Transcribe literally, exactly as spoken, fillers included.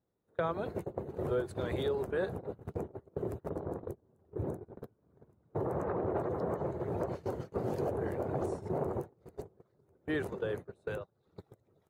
coming, but it's going to heal a bit. Very nice. Beautiful day for sale.